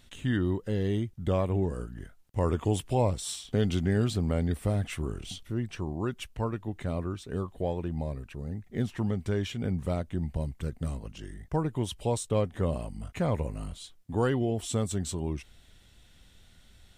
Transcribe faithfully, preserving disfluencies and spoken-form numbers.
q a dot org. Particles Plus, engineers and manufacturers, feature rich particle counters, air quality monitoring, instrumentation, and vacuum pump technology. Particles Plus dot com. Count on us. Gray Wolf Sensing Solutions.